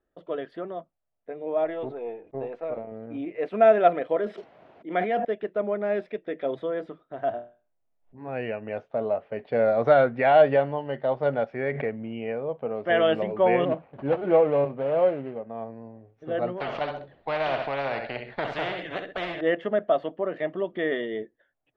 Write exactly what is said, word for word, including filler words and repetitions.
los colecciono. Tengo varios de, de esa. Y es una de las mejores. Imagínate qué tan buena es que te causó eso. No, y a mí hasta la fecha, o sea, ya, ya no me causan así de que miedo, pero, pero sí, es los incómodo. Veo, lo, lo, los veo y digo, no, no, salta, no. Salta, fuera, fuera de aquí. Sí, de hecho me pasó, por ejemplo, que